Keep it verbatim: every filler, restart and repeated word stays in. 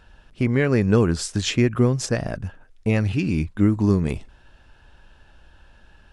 He merely noticed that she had grown sad, and he grew gloomy.